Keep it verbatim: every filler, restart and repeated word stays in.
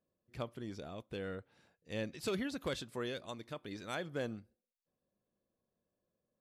companies out there. And so here's a question for you on the companies. And I've been